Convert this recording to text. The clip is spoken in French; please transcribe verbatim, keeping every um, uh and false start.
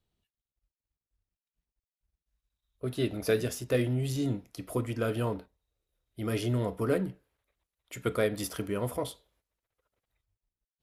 Ok, donc ça veut dire si tu as une usine qui produit de la viande, imaginons en Pologne, tu peux quand même distribuer en France.